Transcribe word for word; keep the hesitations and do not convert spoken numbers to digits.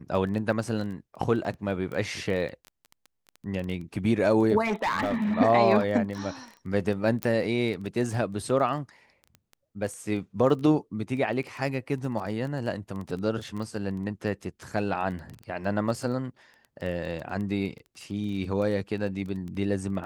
او ان انت مثلا خلقك ما بيبقاش يعني كبير قوي. واسع. ما اه ايوه. يعني ما بتبقى انت ايه بتزهق بسرعة. بس برضو بتيجي عليك حاجة كده معينة، لا انت ما تقدرش مثلا ان انت تتخلى عنها. يعني انا مثلا آه عندي في هواية كده، دي بال- دي لازم